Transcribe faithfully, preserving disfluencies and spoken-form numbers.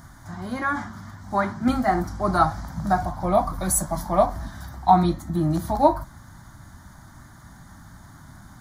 a helyére, hogy mindent oda bepakolok, összepakolok, amit vinni fogok.